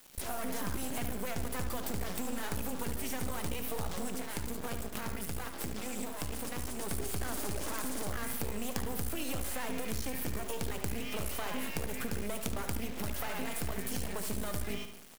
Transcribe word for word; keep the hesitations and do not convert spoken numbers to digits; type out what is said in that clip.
I've been everywhere, but I've got to Kaduna. Even politicians know a name for Abuja. Dubai to Paris, back to New York. International distance for your passport. As for me, I don't free your side. Do the shit figure eight like three plus five. What a creepy next about three point five. Nice politician, but she loves me.